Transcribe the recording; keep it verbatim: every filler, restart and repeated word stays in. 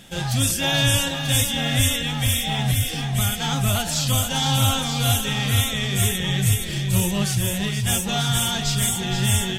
تو زندگی من عوض شدم ولی تو حسین بچگی